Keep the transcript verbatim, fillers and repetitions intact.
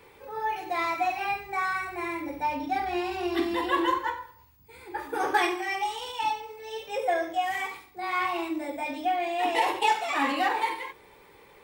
തടികമേ